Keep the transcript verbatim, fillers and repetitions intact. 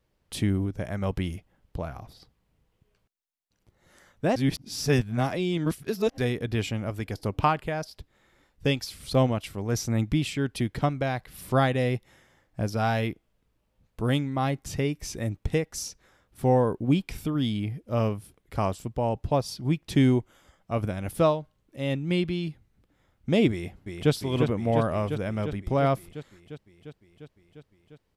to the M L B playoffs. That's Sid Naeem is the day edition of the Gusto Podcast. Thanks so much for listening. Be sure to come back Friday as I bring my takes and picks for week three of college football, plus week two of the N F L, and maybe, maybe, just a little bit more of the M L B playoff.